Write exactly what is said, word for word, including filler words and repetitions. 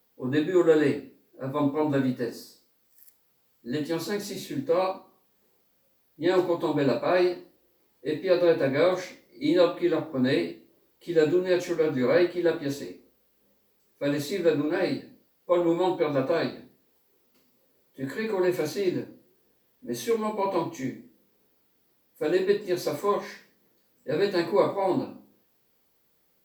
Au début, on allait, avant de prendre la vitesse. Nous étions cinq six sultans, il y a un qu'on tombait la paille, et puis à droite à gauche, il y en a qui la reprenait, qui l'a donné à Tchoula du Rail, qui l'a piécé. Il fallait suivre la dounaille, pas le moment de perdre la taille. Tu crées qu'on est facile, mais sûrement pas tant que tu. Fallait bien tenir sa fourche, il y avait un coup à prendre.